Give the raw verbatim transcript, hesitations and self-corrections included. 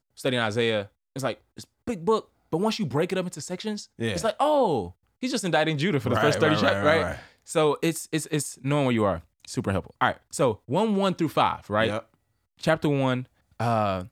studying Isaiah. It's like, it's a big book. But once you break it up into sections, yeah. it's like, oh, he's just indicting Judah for the right, first thirty right, chapters, right, right? right? So it's it's it's knowing where you are. Super helpful. All right. So one, one through five, right? Yep. Chapter one, uh,